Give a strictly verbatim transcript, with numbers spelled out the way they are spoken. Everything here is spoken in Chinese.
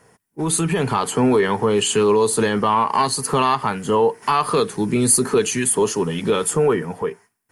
乌斯片卡村委员会是俄罗斯联邦阿斯特拉罕州阿赫图宾斯克区所属的一个村委员会。